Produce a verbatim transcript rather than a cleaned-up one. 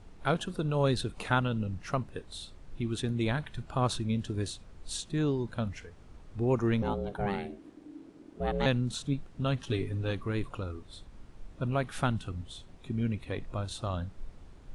Out of the noise of cannon and trumpets, he was in the act of passing into this still country, bordering on the grave, where men sleep nightly in their grave clothes, and like phantoms communicate by sign.